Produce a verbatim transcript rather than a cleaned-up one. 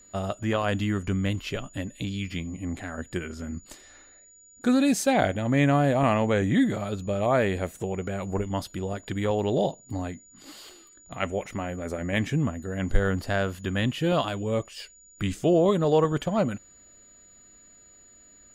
uh, the idea of dementia and aging in characters, and because it is sad. I mean, I, I don't know about you guys, but I have thought about what it must be like to be old a lot. Like, I've watched my, as I mentioned, my grandparents have dementia. I worked before in a lot of retirement